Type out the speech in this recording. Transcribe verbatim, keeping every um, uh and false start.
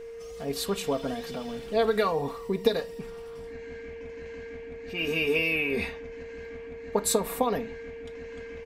I switched weapon accidentally. There we go. We did it. Hee hee hee. What's so funny?